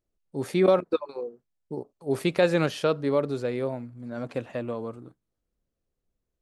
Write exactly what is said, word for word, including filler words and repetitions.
وفي برضه و- وفي كازينو الشاطبي برضه زيهم من الأماكن الحلوة برضه.